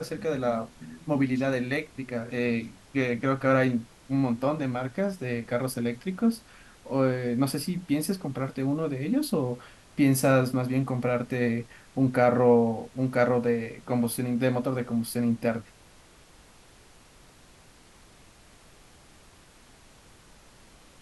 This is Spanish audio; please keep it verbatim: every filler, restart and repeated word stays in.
acerca de la movilidad eléctrica, eh, que creo que ahora hay un montón de marcas de carros eléctricos. O, eh, no sé si piensas comprarte uno de ellos o piensas más bien comprarte un carro, un carro de combustión, in- de motor de combustión interna.